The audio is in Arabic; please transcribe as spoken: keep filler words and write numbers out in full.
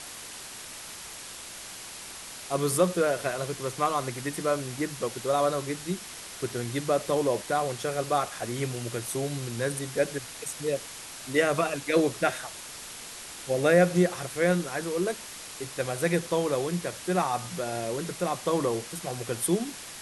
اه بالظبط بقى، خ- انا كنت بسمع له عند جدتي بقى، بنجيب كنت بلعب انا وجدي، كنت بنجيب بقى الطاوله وبتاع ونشغل بقى عبد الحليم وام كلثوم، الناس دي بجد تحس ان هي ليها بقى الجو بتاعها. والله يا ابني حرفيا عايز اقول لك، انت مزاج الطاوله وانت بتلعب، آه، وانت بتلعب طاوله وبتسمع ام كلثوم،